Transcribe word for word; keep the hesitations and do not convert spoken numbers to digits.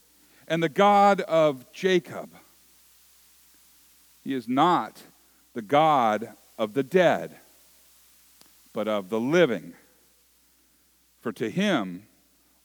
and the God of Jacob. He is not the God of the dead, but of the living. For to him